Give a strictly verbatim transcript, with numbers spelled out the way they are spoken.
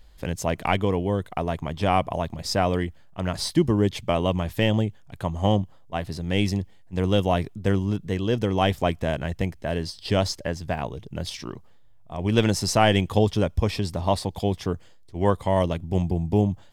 And it's like, I go to work, I like my job, I like my salary. I'm not stupid rich, but I love my family. I come home, life is amazing, and they live like they're they live their life like that. And I think that is just as valid, and that's true. Uh, we live in a society and culture that pushes the hustle culture to work hard, like boom, boom, boom.